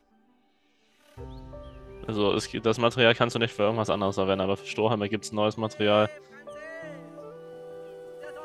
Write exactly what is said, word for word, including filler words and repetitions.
Also es gibt, das Material kannst du nicht für irgendwas anderes verwenden, aber für Strohhalme gibt es neues Material.